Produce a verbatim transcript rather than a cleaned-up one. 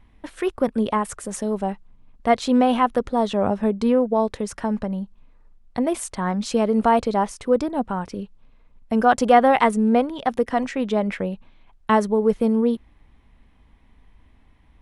frequently asks us over, that she may have the pleasure of her dear Walter's company, and this time she had invited us to a dinner party, and got together as many of the country gentry as were within reach.